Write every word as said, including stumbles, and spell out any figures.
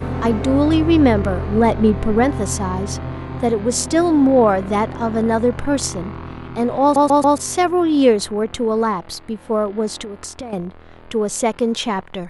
I duly remember, let me parenthesize, that it was still more that of another person, and all, all, all several years were to elapse before it was to extend to a second chapter.